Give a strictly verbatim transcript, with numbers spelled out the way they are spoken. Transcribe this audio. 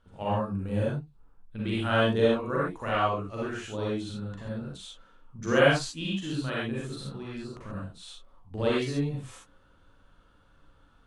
armed men, and behind them a great crowd of other slaves in attendance, dressed each as magnificently as the prince, blazing